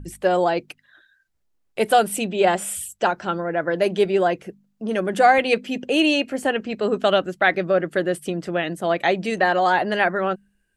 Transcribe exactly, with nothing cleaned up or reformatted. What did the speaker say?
the like, it's on C B S dot com or whatever. They give you like, you know, majority of people, eighty-eight percent of people who filled out this bracket voted for this team to win. So like I do that a lot. And then everyone